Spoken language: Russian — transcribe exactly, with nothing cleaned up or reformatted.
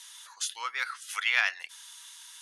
условиях в реальной